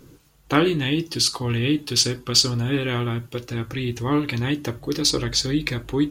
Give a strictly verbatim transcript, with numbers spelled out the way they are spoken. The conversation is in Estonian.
Tallinna Ehituskooli ehitusõppeosakonna erialaõpetaja Priit Valge näitab, kuidas oleks õige puit